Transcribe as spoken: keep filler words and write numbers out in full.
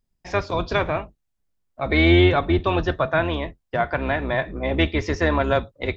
ऐसा सोच रहा था। अभी अभी तो मुझे पता नहीं है क्या करना है। मैं मैं भी किसी से मतलब एक